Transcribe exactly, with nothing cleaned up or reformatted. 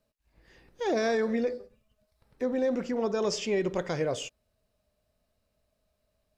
É, eu me, le- eu me lembro que uma delas tinha ido pra carreira solo.